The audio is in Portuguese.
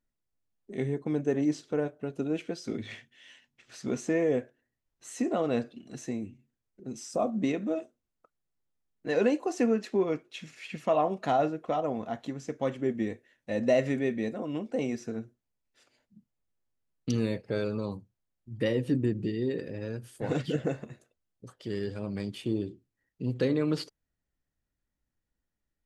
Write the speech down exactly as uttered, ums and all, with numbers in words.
Eu recomendaria isso pra pra todas as pessoas. Tipo, se você se não, né, assim, só beba. Eu nem consigo, tipo, te, te falar um caso que, ah, não, aqui você pode beber, é, deve beber. Não, não tem isso, né? É, cara, não. Deve beber é forte, porque realmente não tem nenhuma